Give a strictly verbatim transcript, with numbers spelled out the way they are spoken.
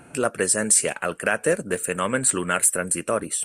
la presència al cràter de fenòmens lunars transitoris.